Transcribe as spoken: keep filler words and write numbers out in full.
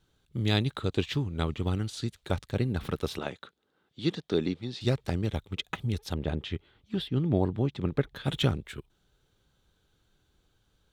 میانہ خٲطرٕ چھ نوجوانن سۭتۍ کتھ کرٕنۍ نفرتس لایق یم نہٕ تعلیم ہنٛز یا تمہ رقمٕچ اہمیت سمجان چھ یس یہنٛد مول موج تمن پیٹھ خرچان چھ۔